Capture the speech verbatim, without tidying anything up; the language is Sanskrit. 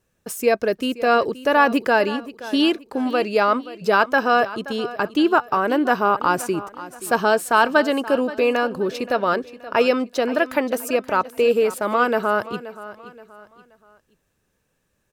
तस्य प्रतीत उत्तराधिकारी हीर् कुँवर्यां जातः इति अतीव आनन्दः आसीत्। सः सार्वजनिकरूपेण घोषितवान्, अयं चन्द्रखण्डस्य प्राप्तेः समानः इति।